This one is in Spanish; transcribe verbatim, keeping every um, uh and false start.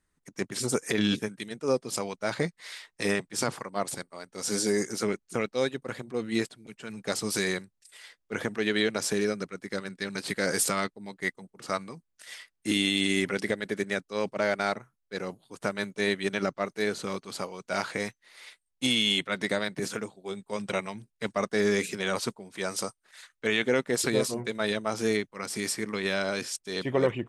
que te empiezas, el sentimiento de autosabotaje eh, empieza a formarse, ¿no? Entonces, eh, sobre, sobre todo yo, por ejemplo, vi esto mucho en casos de, por ejemplo, yo vi una serie donde prácticamente una chica estaba como que concursando y prácticamente tenía todo para ganar, pero justamente viene la parte de su autosabotaje y prácticamente eso lo jugó en contra, ¿no? En parte de generar su confianza. Pero yo creo que eso ya es un Claro. tema ya más de, por así decirlo, ya este poder, Psicológico.